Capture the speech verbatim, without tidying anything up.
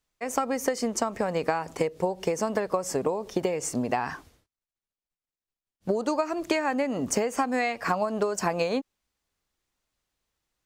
서비스 신청 편의가 대폭 개선될 것으로 기대했습니다. 모두가 함께하는 제삼 회 강원도 장애인